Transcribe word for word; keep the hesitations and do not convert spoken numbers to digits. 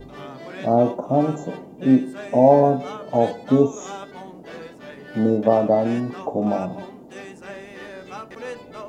I can't eat all of this Navratan Korma.